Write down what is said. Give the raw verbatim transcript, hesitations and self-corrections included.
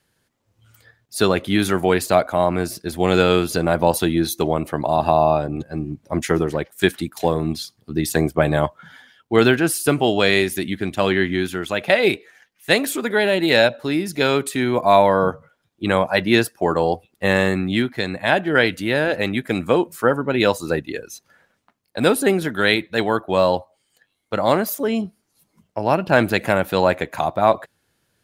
So like user voice dot com is, is one of those. And I've also used the one from Aha, and, and I'm sure there's like fifty clones of these things by now, where they're just simple ways that you can tell your users like, hey, thanks for the great idea. Please go to our, you know, ideas portal and you can add your idea and you can vote for everybody else's ideas. And those things are great. They work well. But honestly, a lot of times I kind of feel like a cop-out.